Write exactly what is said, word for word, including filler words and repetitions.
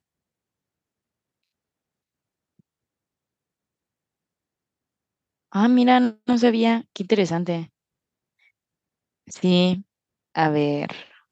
Ah, mira, no sabía. Qué interesante. Sí, a ver.